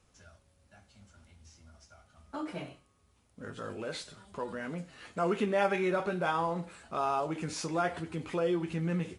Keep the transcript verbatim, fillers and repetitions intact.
So that came from A B C mouse dot com. Okay. There's our list, programming. Now we can navigate up and down, uh, we can select, we can play, we can mimic